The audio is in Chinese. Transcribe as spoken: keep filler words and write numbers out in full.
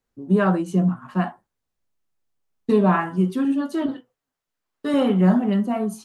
不必要的一些麻烦，对吧？也就是说这对，人和人在一起